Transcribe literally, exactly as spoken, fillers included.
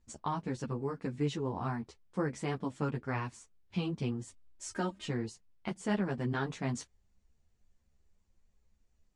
authors of a work of visual art, for example photographs, paintings, sculptures, et cetera. The non-trans